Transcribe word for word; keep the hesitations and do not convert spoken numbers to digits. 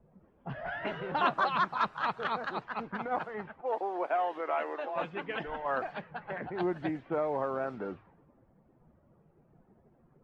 Knowing full well that I would lock the door, and it would be so horrendous.